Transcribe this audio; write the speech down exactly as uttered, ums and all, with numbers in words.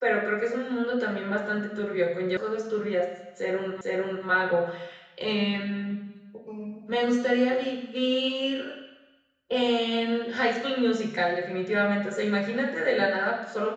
pero creo que es un mundo también bastante turbio, conlleva cosas turbias ser un ser un mago. Em, Okey. me gustaría vivir en High School Musical, definitivamente. O sea, imagínate de la nada, pues, solo